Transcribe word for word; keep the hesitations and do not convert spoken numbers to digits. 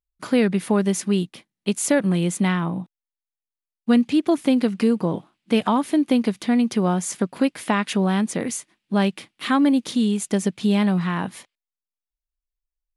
clear before this week, it certainly is now. When people think of Google, they often think of turning to us for quick factual answers, like, how many keys does a piano have?